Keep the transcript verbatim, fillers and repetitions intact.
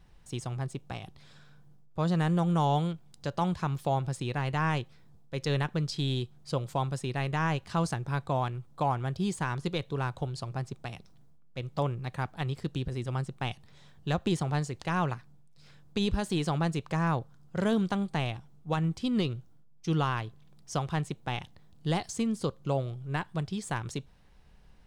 ปีสองพันสิบแปดเพราะฉะนั้นน้องๆจะต้องทำฟอร์มภาษีรายได้ไปเจอนักบัญชีส่งฟอร์มภาษีรายได้เข้าสรรพากรก่อนวันที่สามสิบเอ็ดตุลาคมสองพันสิบแปดเป็นต้นนะครับอันนี้คือปีภาษีสองพันสิบแปดแล้วปีสองพันสิบเก้าล่ะปีภาษีสองพันสิบเก้าเริ่มตั้งแต่วันที่หนึ่งตุลาคมสองพันสิบแปดและสิ้นสุดลงณวันที่สามสิบ